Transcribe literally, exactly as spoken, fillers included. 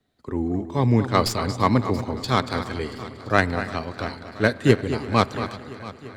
รู้ข้อมูลข่าวสารความมั่นคงของชาติทางทะเลรายงานข่าวอากาศและเทียบเวลามาตรฐาน